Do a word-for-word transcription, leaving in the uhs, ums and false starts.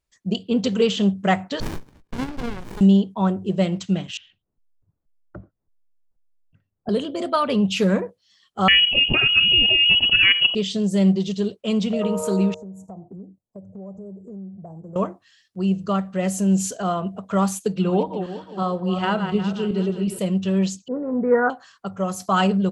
the integration practice me on Event Mesh. A little bit about Incture. Uh, applications and digital engineering solutions company headquartered in Bangalore. We've got presence um, across the globe. Uh, we have digital delivery centers in India across five locations.